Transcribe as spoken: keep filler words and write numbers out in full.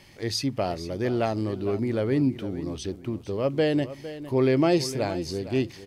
e si parla dell'anno duemilaventuno, se tutto va bene, con le maestranze che